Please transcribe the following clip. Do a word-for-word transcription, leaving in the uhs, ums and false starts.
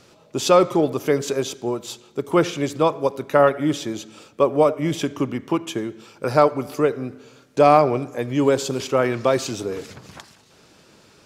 the so-called defence exports, the question is not what the current use is, but what use it could be put to and how it would threaten Darwin and U S and Australian bases there.